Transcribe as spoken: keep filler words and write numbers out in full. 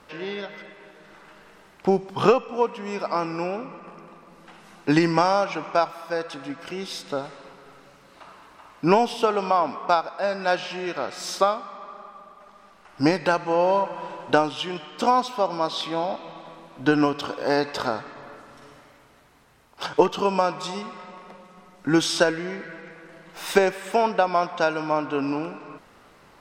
pour reproduire en nous l'image parfaite du Christ, non seulement par un agir saint, mais d'abord dans une transformation de notre être. Autrement dit, le salut fait fondamentalement de nous